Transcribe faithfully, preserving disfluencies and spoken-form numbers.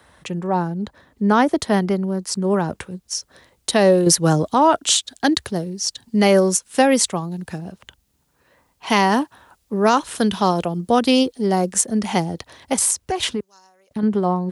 and round, neither turned inwards nor outwards, toes well arched and closed, nails very strong and curved. Hair rough and hard on body, legs and head, especially wiry and long